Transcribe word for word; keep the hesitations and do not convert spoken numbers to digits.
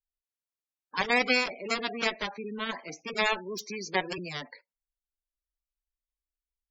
Hala ere, eleberria eta filma ez dira guztiz berdinak.